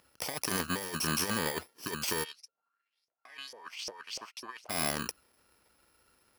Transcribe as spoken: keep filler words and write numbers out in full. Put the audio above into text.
talking of marriage in general, he observed, "Our Lord showed us with truth and